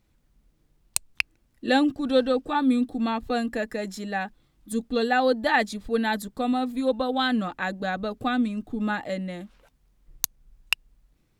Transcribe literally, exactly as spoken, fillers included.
Le ŋkuɖoɖo Kwame Nkrumah ƒe ŋkeke dzi la, dukplɔlawo de adzi ƒo na dukɔmeviwo be woanɔ agbe abe Kwame Nkrumah ene.